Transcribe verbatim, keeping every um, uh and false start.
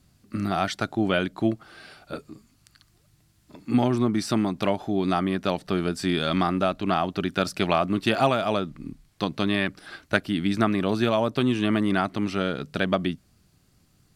až takú veľkú. Možno by som trochu namietal v tej veci mandátu na autoritárske vládnutie, ale, ale to, to nie je taký významný rozdiel, ale to nič nemení na tom, že treba byť